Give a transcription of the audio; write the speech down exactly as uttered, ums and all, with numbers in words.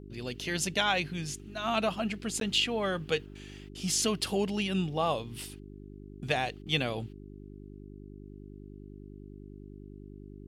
Like, here's a guy who's not one hundred percent sure, but he's so totally in love that, you know,